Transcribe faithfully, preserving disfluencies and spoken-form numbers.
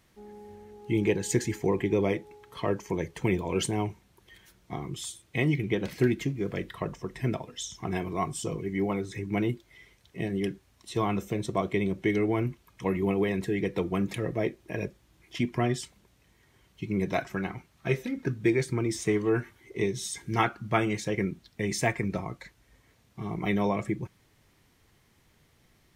You can get a sixty-four gigabyte card for like twenty dollars now. Um, and you can get a thirty-two gigabyte card for ten dollars on Amazon. So if you want to save money and you're still on the fence about getting a bigger one, or you want to wait until you get the one terabyte at a cheap price, you can get that for now. I think the biggest money saver is not buying a second a second dock. Um, I know a lot of people